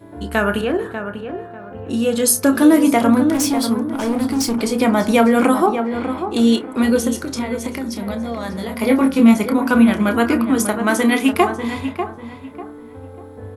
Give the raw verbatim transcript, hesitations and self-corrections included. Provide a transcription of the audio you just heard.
y Gabriel, Gabriel, y ellos tocan la guitarra muy precioso. Hay una canción que se llama Diablo Rojo, Diablo Rojo, y me gusta escuchar esa canción cuando ando en la calle porque me hace como caminar más rápido, como estar más enérgica.